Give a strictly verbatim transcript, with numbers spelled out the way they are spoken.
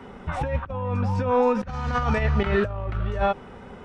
C'est comme Susanna, make me love ya.